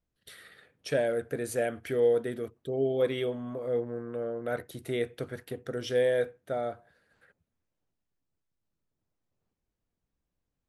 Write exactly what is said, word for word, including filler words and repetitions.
Cioè, per esempio dei dottori, un un un architetto perché progetta.